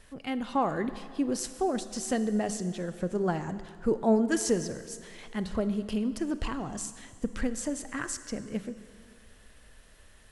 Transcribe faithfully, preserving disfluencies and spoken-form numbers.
and hard, he was forced to send a messenger for the lad who owned the scissors. And when he came to the palace, the princess asked him if